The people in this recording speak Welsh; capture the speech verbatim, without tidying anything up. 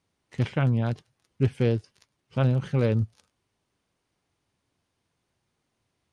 Cellraniad, Ruffydd, Llanuwchllyn.